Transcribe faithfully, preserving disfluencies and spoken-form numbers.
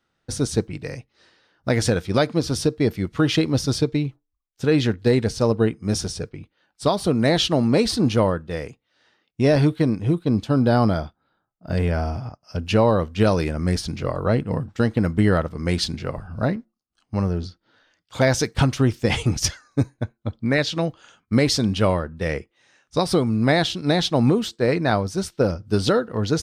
Mississippi Day. Like I said, if you like Mississippi, if you appreciate Mississippi, today's your day to celebrate Mississippi. It's also National Mason Jar Day. Yeah, who can who can turn down a a uh, a jar of jelly in a mason jar, right? Or drinking a beer out of a mason jar, right? One of those classic country things. National Mason Jar Day. It's also Mas- National Mousse Day. Now, is this the dessert or is this